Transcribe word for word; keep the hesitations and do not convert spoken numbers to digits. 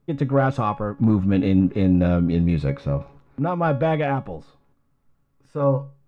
into grasshopper movement in in um, in music, so not my bag of apples. So